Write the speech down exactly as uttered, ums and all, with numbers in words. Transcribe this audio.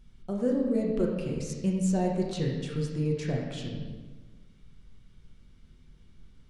A little red bookcase inside the church was the attraction.